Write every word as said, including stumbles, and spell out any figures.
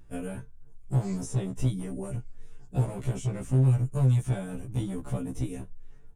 om säg tio år. Och då kanske det får ungefär biokvalitet